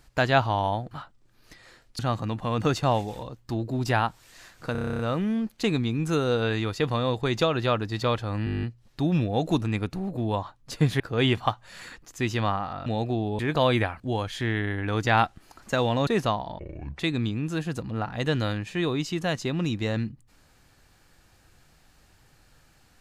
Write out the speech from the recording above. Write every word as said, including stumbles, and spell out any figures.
大家好，上很多朋友都叫我独孤家，可能这个名字有些朋友会叫着叫着就叫成毒蘑菇的那个独孤啊，这是可以吧？最起码蘑菇值高一点。我是刘佳，在网络最早这个名字是怎么来的呢？是有一期在节目里边